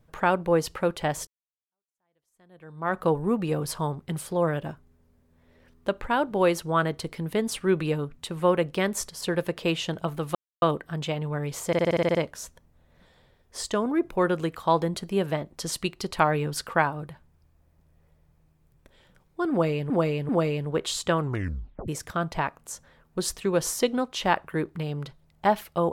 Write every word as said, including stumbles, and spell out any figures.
Proud Boys protest outside of Senator Marco Rubio's home in Florida. The Proud Boys wanted to convince Rubio to vote against certification of the vote on January sixth. Stone reportedly called into the event to speak to Tarrio's crowd. One way in way in way in which Stone made these contacts was through a Signal chat group named F O